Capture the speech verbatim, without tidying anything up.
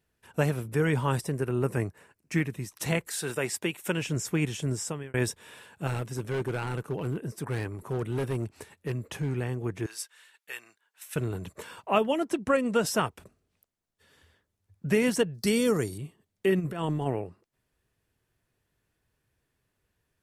They have a very high standard of living due to these taxes. They speak Finnish and Swedish in some areas. Uh, there's a very good article on Instagram called Living in Two Languages in Finland. I wanted to bring this up. There's a dairy in Balmoral.